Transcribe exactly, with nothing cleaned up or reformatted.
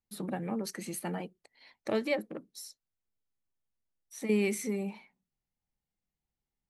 acostumbran, ¿no? Los que sí están ahí todos los días, pero pues, sí, sí.